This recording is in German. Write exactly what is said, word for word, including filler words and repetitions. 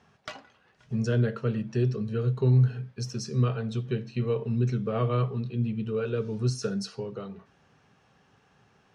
In seiner Qualität und Wirkung ist es immer ein subjektiver, unmittelbarer und individueller Bewusstseinsvorgang.